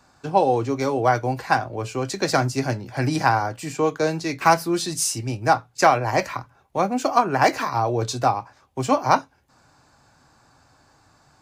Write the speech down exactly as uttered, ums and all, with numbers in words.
之后我就给我外公看，我说这个相机很很厉害啊，据说跟这个哈苏是齐名的，叫徕卡。我外公说哦，徕卡我知道。我说啊，